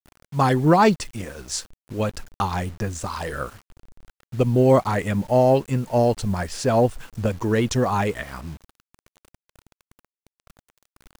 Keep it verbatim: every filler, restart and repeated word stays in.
My right is what I desire. The more I am all in all to myself, the greater I am.